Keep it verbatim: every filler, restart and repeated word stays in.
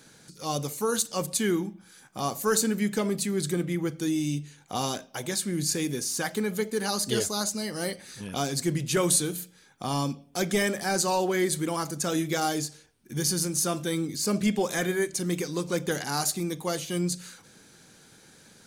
Uh, the first of two. Uh, first interview coming to you is going to be with the, uh, I guess we would say the second evicted house guest yeah. last night, right? Yeah. Uh, it's going to be Joseph. Um, again, as always, we don't have to tell you guys, this isn't something, some people edit it to make it look like they're asking the questions.